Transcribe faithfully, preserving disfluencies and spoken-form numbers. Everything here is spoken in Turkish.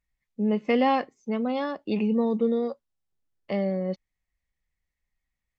Mesela sinemaya ilgim olduğunu, eee